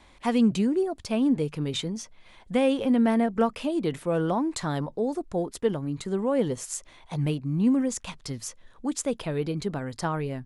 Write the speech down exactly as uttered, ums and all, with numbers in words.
Having duly obtained their commissions, they in a manner blockaded for a long time all the ports belonging to the Royalists and made numerous captives, which they carried into Barataria.